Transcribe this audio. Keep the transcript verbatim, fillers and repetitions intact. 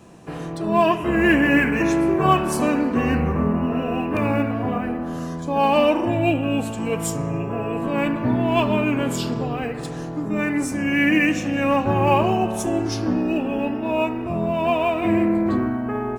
Da will ich pflanzen die Blumen ein, da ruft ihr zu, wenn alles schweigt, wenn sich ihr Haupt zum Schlummer neigt.